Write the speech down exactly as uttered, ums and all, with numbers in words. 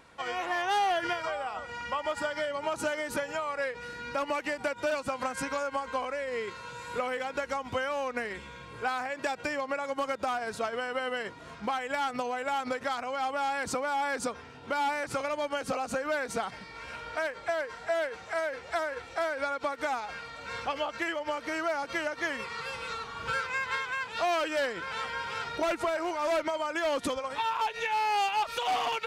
Vamos a seguir, vamos a seguir, señores. Estamos aquí en Teteo, San Francisco de Macorís. Los gigantes campeones. La gente activa, mira cómo que está eso. Ahí, ve, ve, ve. Bailando, bailando el carro. Vea, vea eso, vea eso. Vea eso, grabamos eso, la cerveza. ¡Ey, ey, ey, ey, ey, ey! Dale para acá. Vamos aquí, vamos aquí, ve, aquí, aquí. Oye, ¿cuál fue el jugador más valioso de los gigantes? ¡Año! ¡Ozuna!